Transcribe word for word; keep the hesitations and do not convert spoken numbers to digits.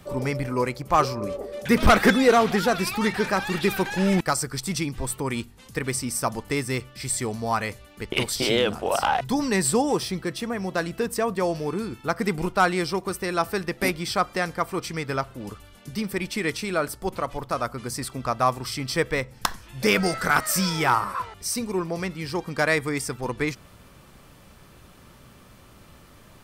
cu membrilor echipajului. De parcă nu erau deja destule căcaturi de făcut. Ca să câștige impostorii, trebuie să-i saboteze și să-i omoare pe toți ceilalți. Dumnezeu, și încă ce mai modalități au de a omorâ. La cât de brutal e jocul ăsta, e la fel de Peggy șapte ani ca flocii mei de la cur. Din fericire, ceilalți pot raporta dacă găsesc un cadavru și începe democrația. Singurul moment din joc în care ai voie să vorbești